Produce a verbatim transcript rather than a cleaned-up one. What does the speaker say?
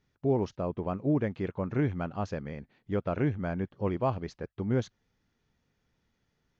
puolustautuvan uuden kirkon ryhmän asemiin, jota ryhmää nyt oli vahvistettu myös